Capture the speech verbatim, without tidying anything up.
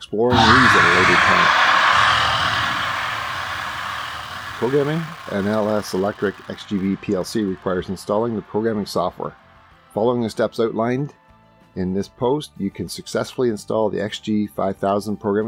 exploring these at a later time. Programming an L S Electric X G B P L C requires installing the programming software. Following the steps outlined in this post, you can successfully install the X G five thousand programming